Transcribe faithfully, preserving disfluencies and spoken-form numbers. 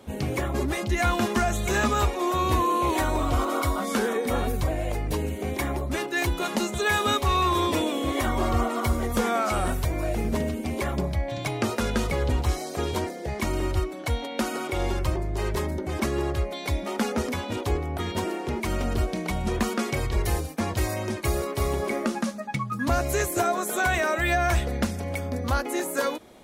Matisa